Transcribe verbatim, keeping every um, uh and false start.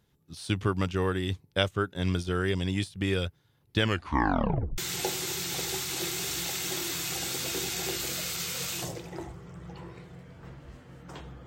super majority effort in Missouri. I mean, it used to be a Democrat.